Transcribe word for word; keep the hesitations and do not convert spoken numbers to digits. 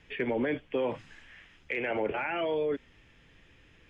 ese momento enamorado.